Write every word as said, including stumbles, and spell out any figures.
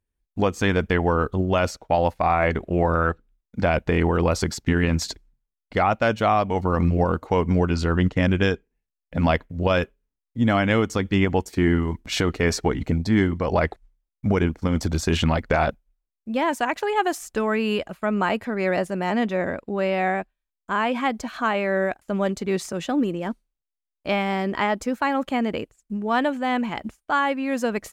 let's say that they were less qualified or that they were less experienced, got that job over a more, quote, more deserving candidate? And like what, you know, I know it's like being able to showcase what you can do, but like what influenced a decision like that? Yes, I actually have a story from my career as a manager where I had to hire someone to do social media. And I had two final candidates. One of them had five years of ex-